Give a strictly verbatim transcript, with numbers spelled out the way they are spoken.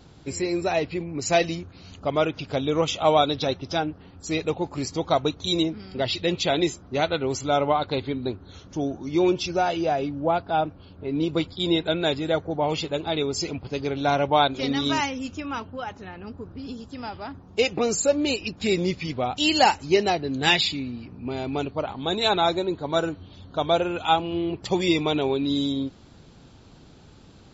sai in za a yi fim misali kamar ki kalli Rush Hour na Jackie Chan sai ya dauko Christopher baki ne gashi dan Chinese ya hada da wasu Laraba aka yi fim din to yawanci za a iya yi waka ni baki ne dan Najeriya ko Bahaushe dan Arewa sai in fita garin Laraba din kenan ba hikima ko a tunanin ku bi hikima ba eh ban san me ike nufi ba ila yana da nashi manufar amma ni ana ganin kamar kamar an tauye mana wani